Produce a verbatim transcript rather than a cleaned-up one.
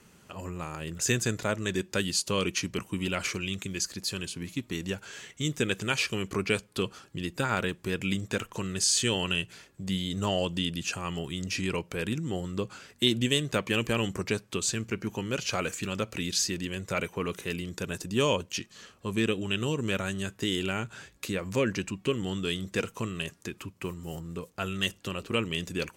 online. Senza entrare nei dettagli storici, per cui vi lascio il link in descrizione su Wikipedia, Internet nasce come progetto militare per l'interconnessione di nodi, diciamo, in giro per il mondo, e diventa piano piano un progetto sempre più commerciale fino ad aprirsi e diventare quello che è l'Internet di oggi, ovvero un'enorme ragnatela che avvolge tutto il mondo e interconnette tutto il mondo, al netto naturalmente di alcuni